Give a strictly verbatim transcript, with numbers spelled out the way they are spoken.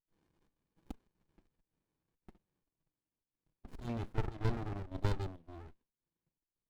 Y mejor regalo de Navidad de mi vida.